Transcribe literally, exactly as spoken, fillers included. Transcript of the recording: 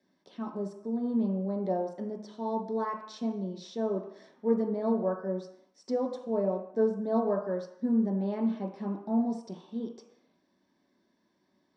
Countless gleaming windows and the tall black chimneys showed where the mill workers still toiled, those mill workers whom the man had come almost to hate.